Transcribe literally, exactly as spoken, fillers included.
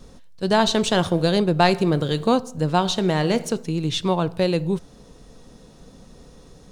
תודה השם שאנחנו גרים בבית עם מדרגות, דבר שמאלץ אותי לשמור על פלא גוף.